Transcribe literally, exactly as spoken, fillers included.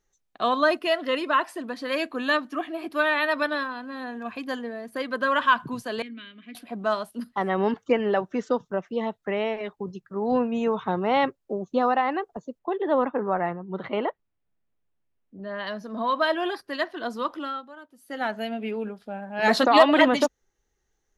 والله كان غريب، عكس البشريه كلها بتروح ناحيه ورق العنب، انا انا الوحيده اللي سايبه ده ورايحه على الكوسه اللي هي ما ما حدش بيحبها اصلا. انا ممكن لو في سفرة فيها فراخ وديك رومي وحمام وفيها ورق عنب اسيب كل ده واروح للورق عنب، متخيلة؟ ده ما هو بقى لولا اختلاف الاذواق لبارت السلع زي ما بيقولوا، فعشان بس كده عمري ما محدش. شفت